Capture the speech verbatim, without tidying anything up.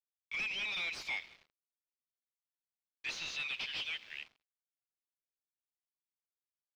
Unlimited phone. This is in the church library.